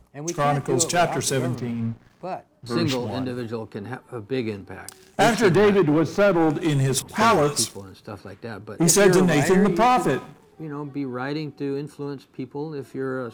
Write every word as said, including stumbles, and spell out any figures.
And we Chronicles chapter seventeen. But single one. individual can have a big impact. After David was settled in his palace, people and stuff like that. But he said to Nathan writer, the prophet, you, could, you know, be writing to influence people if you're a